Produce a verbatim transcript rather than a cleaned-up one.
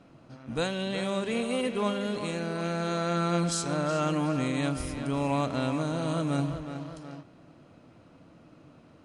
بل يريد الإنسان ليفجر أمامه